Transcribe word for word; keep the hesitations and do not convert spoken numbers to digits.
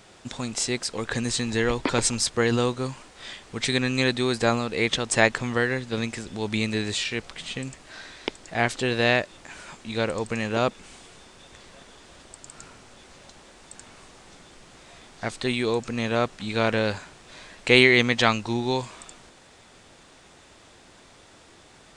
one point six or condition zero custom spray logo. What you're going to need to do is download H L tag converter. The link is, will be in the description. After that, you got to open it up. After you open it up, you got to get your image on Google.